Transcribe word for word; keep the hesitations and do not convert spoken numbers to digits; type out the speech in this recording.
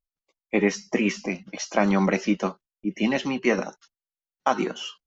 Eres triste, extraño hombrecito, y tienes mi piedad. Adiós.